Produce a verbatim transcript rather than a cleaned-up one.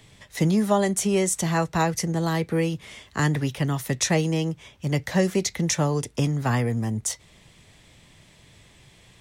For new volunteers to help out in the library, and we can offer training in a COVID-controlled environment.